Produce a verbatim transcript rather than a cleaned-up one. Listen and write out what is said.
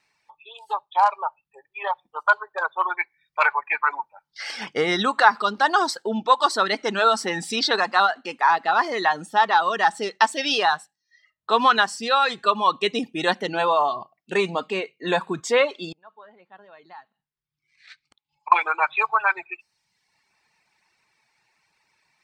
lindos, charlas, entendidas y totalmente a las órdenes para cualquier pregunta. Eh, Lucas, contanos un poco sobre este nuevo sencillo que, acaba, que acabas de lanzar ahora, hace, hace días. ¿Cómo nació y cómo, qué te inspiró este nuevo ritmo? Que lo escuché y no podés dejar de bailar. Bueno, nació con la necesidad